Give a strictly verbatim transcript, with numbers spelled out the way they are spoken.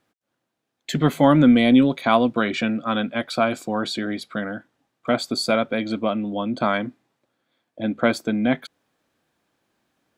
To perform the manual calibration on an X I four series printer, press the Setup Exit button one time and press the next